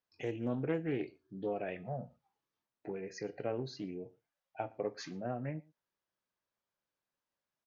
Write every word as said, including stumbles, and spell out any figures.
El nombre de Doraemon puede ser traducido aproximadamente